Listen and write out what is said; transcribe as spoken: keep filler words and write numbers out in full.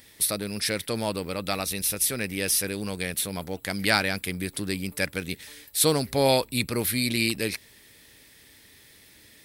stato in un certo modo, però dà la sensazione di essere uno che insomma può cambiare anche in virtù degli interpreti. Sono un po' i profili del